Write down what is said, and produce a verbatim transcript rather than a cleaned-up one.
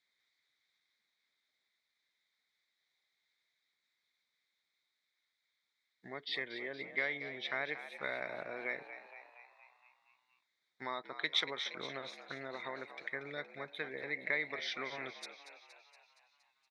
ماتش الريال الجاي مش عارف آه، غ... ما اعتقدش برشلونة. استنى بحاول افتكر لك، ماتش الريال الجاي برشلونة.